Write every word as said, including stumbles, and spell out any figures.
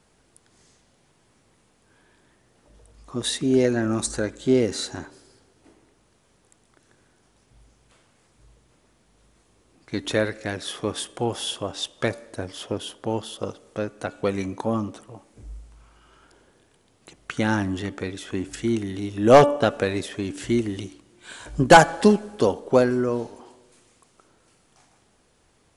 Così è la nostra Chiesa, che cerca il suo sposo, aspetta il suo sposo, aspetta quell'incontro, che piange per i suoi figli, lotta per i suoi figli, dà tutto quello